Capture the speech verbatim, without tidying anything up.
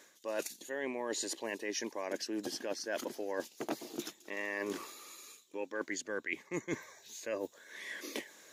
But Ferry Morris's Plantation Products, we've discussed that before. And, well, burpee's burpee. So,